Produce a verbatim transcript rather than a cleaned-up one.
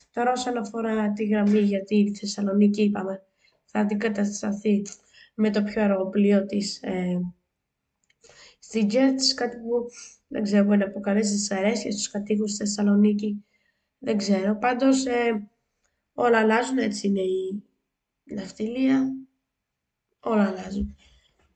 Τώρα όσον αφορά τη γραμμή για τη Θεσσαλονίκη, είπαμε, θα αντικατασταθεί με το πιο αργό πλοίο της ε, στη Jets, κάτι που δεν ξέρω, μπορεί να αποκαλέσει δυσαρέσκεια στους κατοίκους της Θεσσαλονίκη, δεν ξέρω. Πάντως ε, όλα αλλάζουν, έτσι είναι η ναυτιλία, όλα αλλάζουν.